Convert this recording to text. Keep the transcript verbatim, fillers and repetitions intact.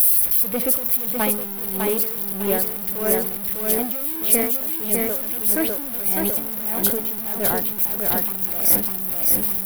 the difficulty of finding leaders we are toward, and shares that she has built personal brand and now coaching other artists, other artists players.